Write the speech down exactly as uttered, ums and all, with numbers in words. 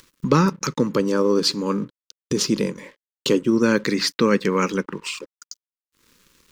Va acompañado de Simón de Cirene, que ayuda a Cristo a llevar la cruz.